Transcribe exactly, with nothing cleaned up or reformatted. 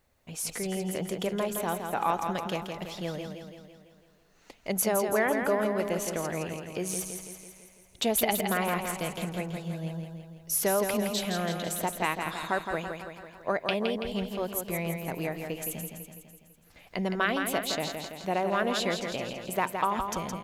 I screamed, and to give myself the ultimate gift of healing. And so where I'm going with this story is just as my accident can bring healing, so can a challenge, a setback, a heartbreak, or any painful experience that we are facing. And the mindset shift that I want to share today is that often